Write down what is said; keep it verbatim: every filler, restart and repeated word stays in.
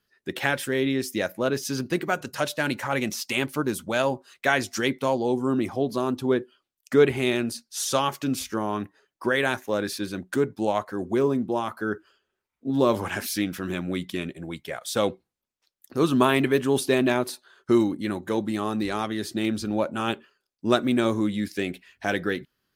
the catch radius, the athleticism. Think about the touchdown he caught against Stanford as well. Guys draped all over him. He holds on to it. Good hands, soft and strong, great athleticism, good blocker, willing blocker. Love what I've seen from him week in and week out. So those are my individual standouts who, you know, go beyond the obvious names and whatnot. Let me know who you think had a great